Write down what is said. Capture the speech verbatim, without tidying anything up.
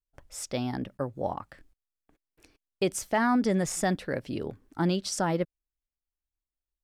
stand, or walk. It's found in the center of you, on each side of